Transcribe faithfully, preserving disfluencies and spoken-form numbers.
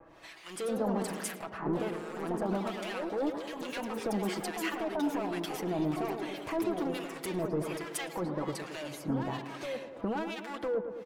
문재인 정부 정책과 반대로 원전을 확대하고 이정부 정부 시절 사대강 상황을 개선하면서 탄소 중립 로드맵을 세 번째 꺼진다고 적발했습니다. 중앙일보도